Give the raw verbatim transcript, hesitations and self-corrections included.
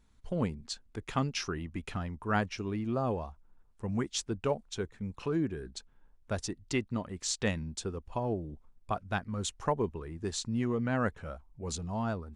point, the country became gradually lower, from which the doctor concluded that it did not extend to the pole, but that most probably this new America was an island.